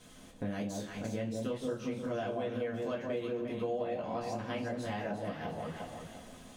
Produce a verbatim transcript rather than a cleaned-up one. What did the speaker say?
The Knights, again, still searching for that win here. Fletch Beatty with the goal, and Austin Heinrichs had us for that one.